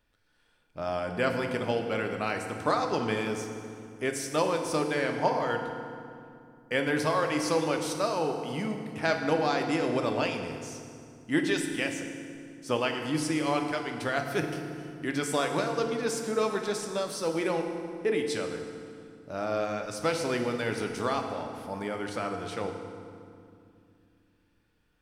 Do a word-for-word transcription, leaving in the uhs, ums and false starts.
Uh, definitely can hold better than ice. The problem is it's snowing so damn hard, and there's already so much snow, you have no idea what a lane is. You're just guessing. So like if you see oncoming traffic, you're just like, well, let me just scoot over just enough so we don't hit each other. Uh, especially when there's a drop-off on the other side of the shoulder.